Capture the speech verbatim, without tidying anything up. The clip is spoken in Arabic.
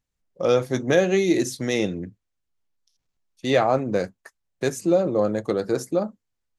أنا في دماغي اسمين. في عندك تسلا اللي هو نيكولا تسلا،